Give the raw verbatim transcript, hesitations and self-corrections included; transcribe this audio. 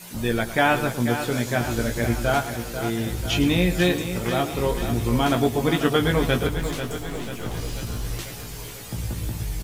della casa, Fondazione Casa della Carità e cinese, tra l'altro musulmana. Buon pomeriggio, benvenuta.